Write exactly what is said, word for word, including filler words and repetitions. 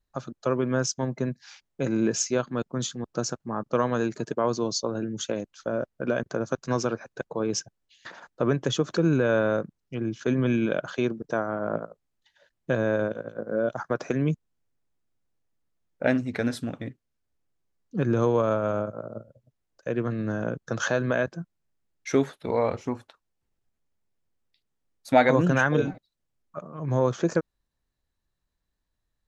في اضطراب الماس ممكن السياق ما يكونش متسق مع الدراما اللي الكاتب عاوز يوصلها للمشاهد. فلا، انت لفتت نظر الحتة كويسة. طب انت شفت ال- الفيلم الأخير بتاع آه، أحمد حلمي، انهي كان اسمه ايه؟ اللي هو تقريبا كان خيال مآتة؟ شفته، اه شفته، بس ما هو كان عجبنيش عامل، خالص. ما هو الفكرة